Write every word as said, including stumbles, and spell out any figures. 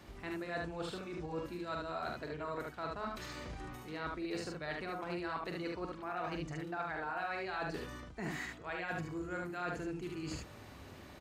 And भाई आज मौसम भी बहुत ही ज़्यादा तगड़ा हो रखा था। यहाँ पे ये सब बैठे और भाई यहाँ पे देखो तुम्हारा भाई झंडा फहला रहा है भाई आज भाई आज गुरु रविदास जयंती थी।